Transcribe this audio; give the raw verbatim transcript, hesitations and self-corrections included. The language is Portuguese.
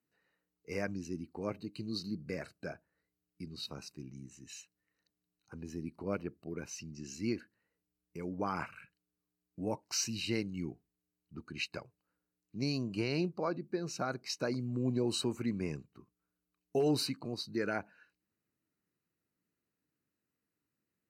É a misericórdia que nos liberta e nos faz felizes. A misericórdia, por assim dizer, é o ar, o oxigênio do cristão. Ninguém pode pensar que está imune ao sofrimento ou se considerar